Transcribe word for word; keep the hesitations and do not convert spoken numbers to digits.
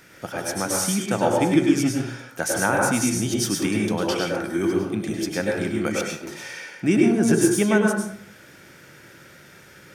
bereits massiv darauf hingewiesen, dass Nazis nicht zu dem Deutschland gehören, in dem sie gerne leben möchten. Neben mir sitzt jemand,